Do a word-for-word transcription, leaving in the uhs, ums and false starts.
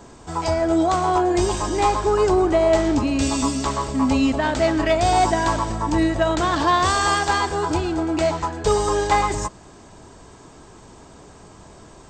El oli ne kujudelmi, niitä den redan, nyt oma haavatut hinge tulles.